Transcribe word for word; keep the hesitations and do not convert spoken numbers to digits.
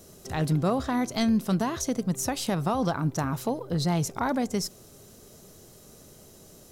Uit Boogaard en vandaag zit ik met Sascha Walde aan tafel. Zij is arbeids